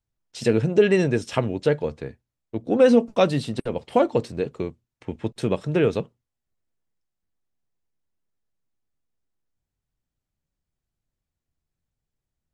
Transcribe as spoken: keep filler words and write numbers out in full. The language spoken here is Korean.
진짜 그 흔들리는 데서 잠을 못 잘 것 같아. 그 꿈에서까지 진짜 막 토할 것 같은데 그 보- 보트 막 흔들려서.